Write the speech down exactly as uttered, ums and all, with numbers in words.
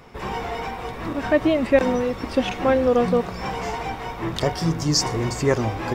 Выходи, Инферно, я тебя шмальну разок. Какие диски, Инферно?